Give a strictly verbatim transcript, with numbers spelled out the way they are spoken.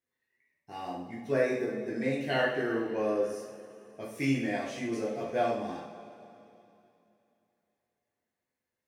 Um, you played the the main character was a female. She was a, a Belmont.